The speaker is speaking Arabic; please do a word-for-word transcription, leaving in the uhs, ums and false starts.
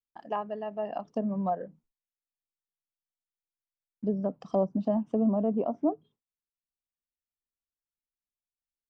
لعبة اللعبة اكتر من مرة. بالظبط، خلاص مش هنحسب المرة دي اصلا.